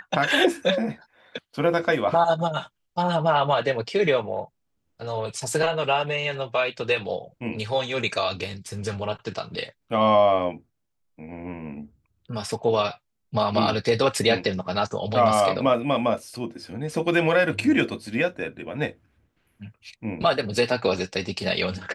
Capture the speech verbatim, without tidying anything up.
高いですね。それは高いわ。まあまあ、まあまあまあ、でも給料も、あの、さすがのラーメン屋のバイトでも、うん。日本よりかは全全然もらってたんで、ああ、うん。まあそこは、まあまああるうん。程度は釣り合ってうん。るのかなと思いますああ、けど、まあまあまあ、そうですよね。そこでもらえる給うん料と釣り合ってやればね。うん。うん。まあでも贅沢は絶対できないような